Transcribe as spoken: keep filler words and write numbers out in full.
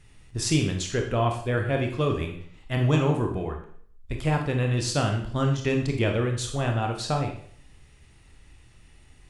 The seamen stripped off their heavy clothing and went overboard. The captain and his son plunged in together and swam out of sight.